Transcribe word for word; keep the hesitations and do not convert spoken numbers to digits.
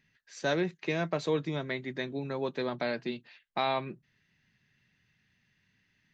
¿Sabes qué me pasó últimamente? Y tengo un nuevo tema para ti.